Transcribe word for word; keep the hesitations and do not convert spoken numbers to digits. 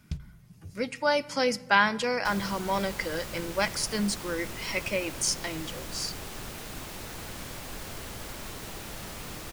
Ridgway plays banjo and harmonica in Wexton's group Hecate's Angels.